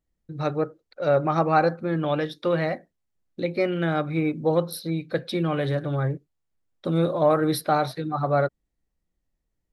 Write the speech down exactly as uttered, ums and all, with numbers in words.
भगवत अ, महाभारत में नॉलेज तो है, लेकिन अभी बहुत सी कच्ची नॉलेज है तुम्हारी। तुम्हें और विस्तार से महाभारत।